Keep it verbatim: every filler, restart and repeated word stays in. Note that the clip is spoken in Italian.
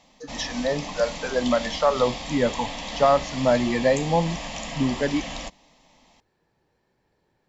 È discendente dal feldmaresciallo austriaco Charles Marie Raimond, duca di